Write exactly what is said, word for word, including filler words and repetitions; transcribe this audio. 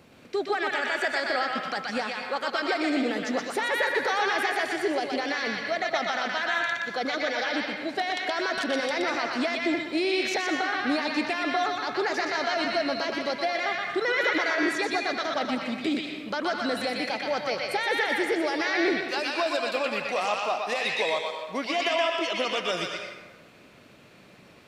Tukuwa na karatasi hata yote wako tupatia. Wakatuambia nyinyi mnajua. Sasa tukaona sasa sisi ni wakina nani? Twende kwa barabara, tukanyangwa na gari tukufe kama tunanyang'anywa haki yetu. Hii shamba ni ya kitambo. Hakuna shamba ambayo ilikuwa imebaki Botera. Tumeweka malalamishi yetu hata mpaka kwa D P P. Barua tumeziandika kote. Sasa sisi ni wanani? Alikuwa zimetoka nilikuwa hapa. Yeye alikuwa wapi? Bukienda wapi? Hakuna bado tunaziki.